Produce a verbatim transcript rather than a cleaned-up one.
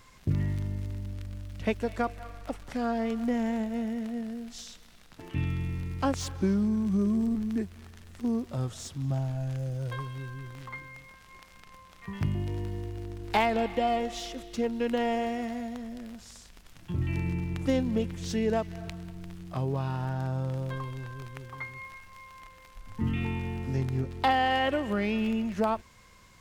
Take a cup of kindness, a spoonful of smile, and a dash of tenderness, then mix it up a while. Then you add a raindrop